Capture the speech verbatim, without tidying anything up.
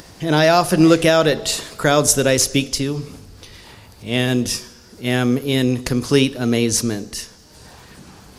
And I often look out at crowds that I speak to and am in complete amazement.